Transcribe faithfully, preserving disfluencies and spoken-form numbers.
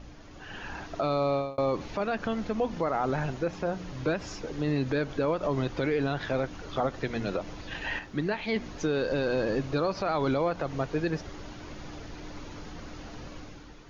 آه فانا كنت مجبر على هندسه بس من الباب دوت او من الطريق اللي انا خرج خرجت منه ده. من ناحيه آه الدراسه او اللي هو طب ما تدرس